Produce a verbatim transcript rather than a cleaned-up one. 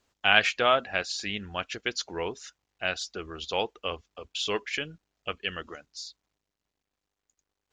Ashdod has seen much of its growth as the result of absorption of immigrants.